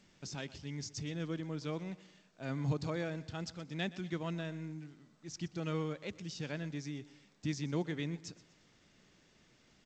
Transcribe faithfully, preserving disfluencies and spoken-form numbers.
Cycling-Szene, würde ich mal sagen. Ähm, hat heuer ein Transcontinental gewonnen. Es gibt da noch etliche Rennen, die sie, die sie noch gewinnt.